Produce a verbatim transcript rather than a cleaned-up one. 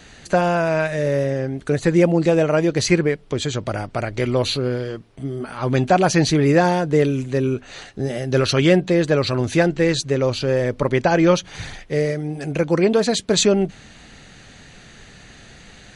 Esta, eh, con este Día Mundial del Radio que sirve, pues eso, para, para que los eh, aumentar la sensibilidad del, del, de los oyentes, de los anunciantes, de los eh, propietarios, eh, recurriendo a esa expresión